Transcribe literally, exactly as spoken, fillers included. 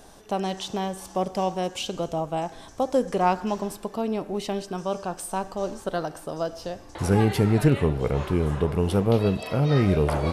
taneczne, sportowe, przygodowe. Po tych grach mogą spokojnie usiąść na workach Sako i zrelaksować się. Zajęcia nie tylko gwarantują dobrą zabawę, ale i rozwój